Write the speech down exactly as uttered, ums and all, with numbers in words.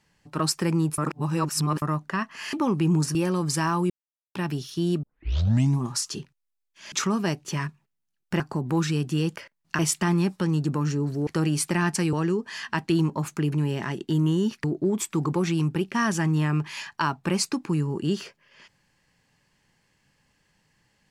Prostredníctvom Bohého roka bol by mu zvielo v záujme pravých chýb v minulosti. Človek ťa ako Božie diek aj stane plniť Božiu vôľu, ktorí strácajú voľu a tým ovplyvňuje aj iných, tú úctu k Božím prikázaniam a prestupujú ich,